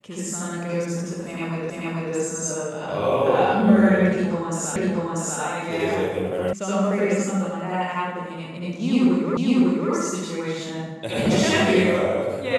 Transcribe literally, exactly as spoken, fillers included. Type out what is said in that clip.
His son goes into the family, the family business of uh, oh. uh, murdering people on the side, people on the side. Yeah. So I'm afraid of something like that happening. And if you, you, your situation, it should be. Yeah.